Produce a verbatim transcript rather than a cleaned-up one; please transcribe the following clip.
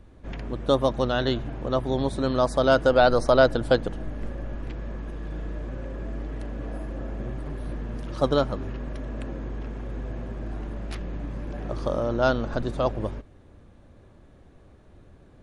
متفق عليه. ولفظ مسلم لا صلاة بعد صلاة الفجر. أخذنا هذا الآن حديث عقبة.